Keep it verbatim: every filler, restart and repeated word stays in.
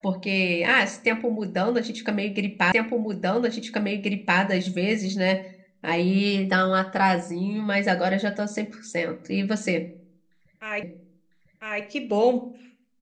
Porque, ah, esse tempo mudando, a gente fica meio gripada. Tempo mudando, a gente fica meio gripada às vezes, né? Aí dá um atrasinho, mas agora já tô cem por cento. E você? Ai, ai, que bom.